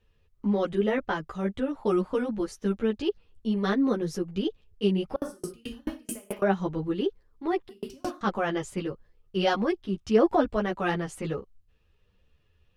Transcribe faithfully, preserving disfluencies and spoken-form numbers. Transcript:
Modular পাকঘৰটোৰ সৰু সৰু বস্তুৰ প্ৰতি ইমান মনোযোগ দি এনেকুৱা জটিলভাৱে ডিজাইন কৰা হ'ব বুলি মই কেতিয়াও আশা কৰা নাছিলোঁ। এয়া মই কেতিয়াও কল্পনা কৰা নাছিলোঁ।